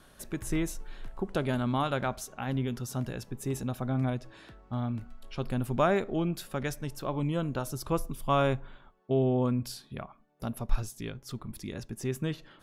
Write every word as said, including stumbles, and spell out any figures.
S B Cs. Guckt da gerne mal, da gab es einige interessante S B Cs in der Vergangenheit. Ähm, schaut gerne vorbei und vergesst nicht zu abonnieren, das ist kostenfrei und ja, dann verpasst ihr zukünftige S B Cs nicht.